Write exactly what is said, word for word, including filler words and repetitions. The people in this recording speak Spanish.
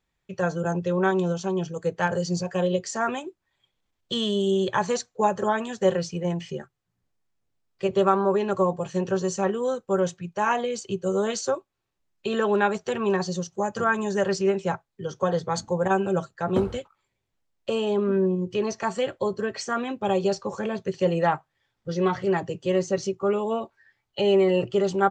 durante un año, dos años, lo que tardes en sacar el examen, y haces cuatro años de residencia, que te van moviendo como por centros de salud, por hospitales y todo eso, y luego una vez terminas esos cuatro años de residencia, los cuales vas cobrando, lógicamente, eh, tienes que hacer otro examen para ya escoger la especialidad. Pues imagínate, quieres ser psicólogo, en el, quieres una